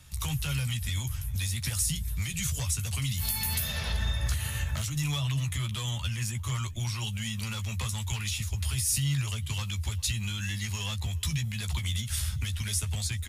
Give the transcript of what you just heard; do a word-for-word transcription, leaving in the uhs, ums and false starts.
Quant à la météo, des éclaircies, mais du froid cet après-midi. Un jeudi noir donc dans les écoles aujourd'hui. Nous n'avons pas encore les chiffres précis. Le rectorat de Poitiers ne les livrera qu'en tout début d'après-midi. Mais tout laisse à penser que